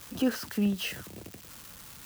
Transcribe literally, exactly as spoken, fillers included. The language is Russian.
Дисквич.